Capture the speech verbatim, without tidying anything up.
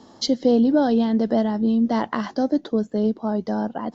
فعلی به آینده برویم در اهداف توسعه پایدار ردیف